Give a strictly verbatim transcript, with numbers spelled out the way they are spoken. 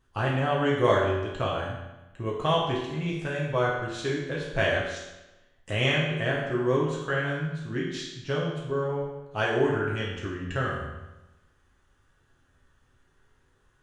I now regarded the time to accomplish anything by pursuit as past, and after Rosecrans reached Jonesboro, I ordered him to return.